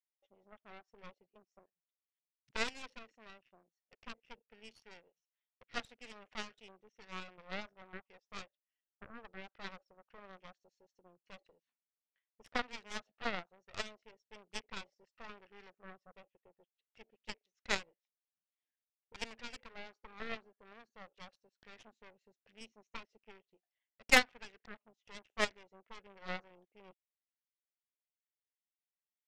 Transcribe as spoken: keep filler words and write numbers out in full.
is not an isolated incident. Daily assassinations, a captured police service, a prosecuting authority in disarray, and the rise of a mafia state are all the byproducts of a criminal justice system in tatters. This comes as no surprise, as the A N C has spent decades destroying the rule of law in South Africa to, to protect its cadres. The Democratic Alliance demands that the Minister of Justice, Correctional Services, Police and State Security account for the department's strange failures, including the rise of impunity.